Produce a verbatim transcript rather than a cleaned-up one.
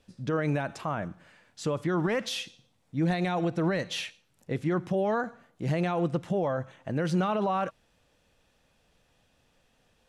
during that time. So if you're rich, you hang out with the rich. If you're poor, you hang out with the poor. And there's not a lot